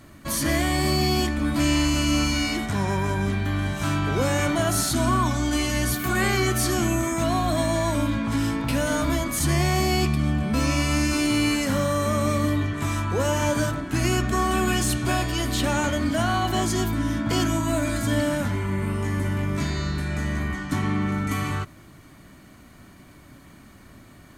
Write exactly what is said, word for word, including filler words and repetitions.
Take me home, where my soul is free to roam. Come and take me home, where the people respect your child and love as if it were their own.